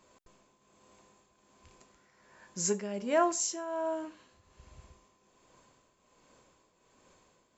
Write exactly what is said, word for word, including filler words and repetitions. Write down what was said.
загорелся